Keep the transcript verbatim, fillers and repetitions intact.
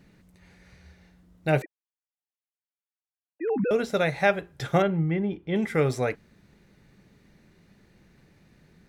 Now, if you'll notice that I haven't done many intros like